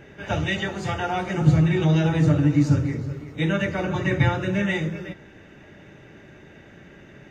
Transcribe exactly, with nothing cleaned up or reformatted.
ਧਰਨੇ ਜੇ ਕੋਈ ਸਾਡਾ ਰਾਹ ਕੇ ਨੁਕਸਾਨ ਨਹੀਂ ਲਾਉਂਦਾ ਰਹੇ ਸਾਡੇ ਦੀ ਜੀ ਸਕੇ ਇਹਨਾਂ ਦੇ ਕੱਲ ਬੰਦੇ ਬਿਆਨ ਦਿੰਦੇ ਨੇ